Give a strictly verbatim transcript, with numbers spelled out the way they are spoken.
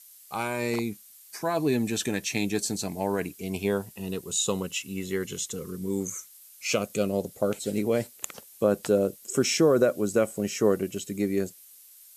I probably am just going to change it since I'm already in here, and it was so much easier just to remove, shotgun all the parts anyway. But uh, for sure, that was definitely shorter, just to give you